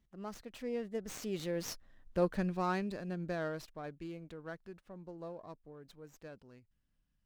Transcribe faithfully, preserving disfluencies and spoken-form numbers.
The musketry of the besiegers, though confined and embarrassed by being directed from below upwards, was deadly.